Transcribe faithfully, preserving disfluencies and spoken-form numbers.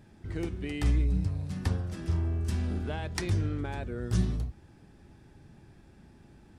Could be that didn't matter.